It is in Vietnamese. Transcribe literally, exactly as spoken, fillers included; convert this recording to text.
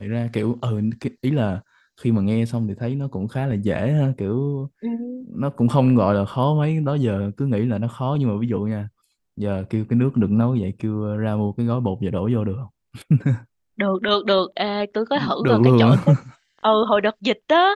Thật ra kiểu ừ cái- ý là khi mà nghe xong thì thấy nó cũng khá là dễ ha, kiểu Ừ. nó cũng không gọi là khó mấy, đó giờ cứ nghĩ là nó khó, nhưng mà ví dụ nha, giờ kêu cái nước đừng nấu vậy, kêu ra mua cái gói bột và đổ vô được không? Được được được, ê tôi có thử Được coi cái luôn chỗ á. có, ừ hồi đợt dịch á,